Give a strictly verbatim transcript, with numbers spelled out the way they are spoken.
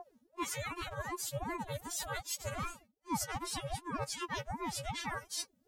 Is there anyone sworn with the Switch today? This episode is brought to you by Brewers Insurance.